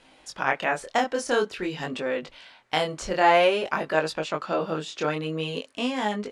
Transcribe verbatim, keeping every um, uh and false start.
It's podcast episode three hundred. And today I've got a special co-host joining me, and